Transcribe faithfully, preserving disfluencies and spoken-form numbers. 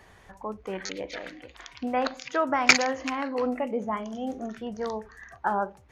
आपको दे दिए जाएंगे। नेक्स्ट जो बैंगल्स हैं वो उनका डिज़ाइनिंग, उनकी जो